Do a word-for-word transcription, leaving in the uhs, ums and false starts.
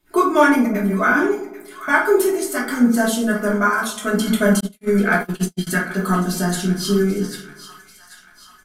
Good morning, everyone. Welcome to the second session of the March twenty twenty-two Advocacy Sector Conversation Series.